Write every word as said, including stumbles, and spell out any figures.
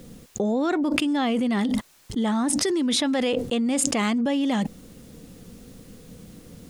Over booking ആയതിനാൽ last നിമിഷം വരെ എന്നെ സ്റ്റാൻഡ് ബൈയിലാക്കി.